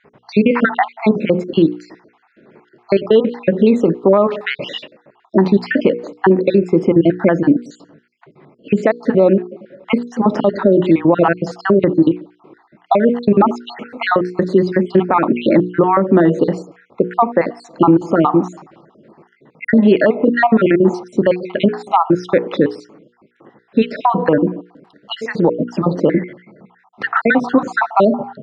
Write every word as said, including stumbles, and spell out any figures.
Fear and it eat. They gave him a piece of boiled fish, and he took it and ate it in their presence. He said to them, "This is what I told you while I was still with you. Everything must be fulfilled that is written about me in the law of Moses, the prophets, and the Psalms." And he opened their minds so they could understand the scriptures. He told them, "This is what is written. The Christ will suffer